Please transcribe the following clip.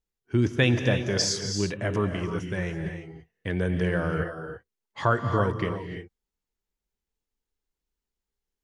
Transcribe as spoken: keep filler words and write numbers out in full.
who think that this would ever be the thing, and then they are heartbroken